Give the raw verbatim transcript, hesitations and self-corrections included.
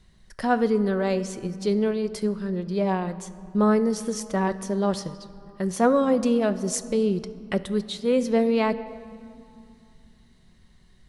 Covered in the race is generally two hundred yards, minus the starts allotted, and some idea of the speed at which these very act